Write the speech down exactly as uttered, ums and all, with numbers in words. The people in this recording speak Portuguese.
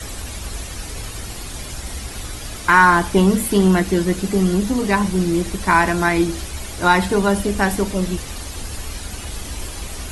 Ah, tem sim, Matheus. Aqui tem muito lugar bonito, cara, mas eu acho que eu vou aceitar seu convite.